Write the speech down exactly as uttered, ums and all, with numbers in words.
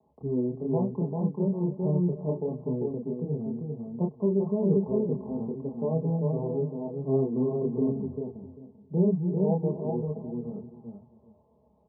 Here, the Michael Michael will turn the couple of days at the dinner, but for the greater part of time, the father and daughter are alone together. Then he almost lives with her.